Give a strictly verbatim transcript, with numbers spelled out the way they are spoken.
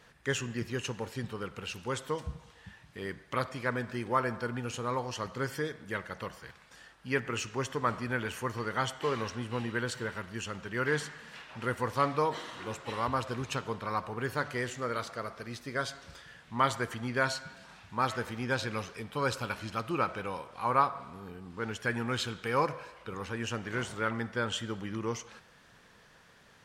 que es un dieciocho por ciento del presupuesto, eh, prácticamente igual en términos análogos al trece y al catorce. Y el presupuesto mantiene el esfuerzo de gasto en los mismos niveles que en ejercicios anteriores, reforzando los programas de lucha contra la pobreza, que es una de las características más definidas, más definidas en, los, en toda esta legislatura. Pero ahora, bueno, este año no es el peor, pero los años anteriores realmente han sido muy duros.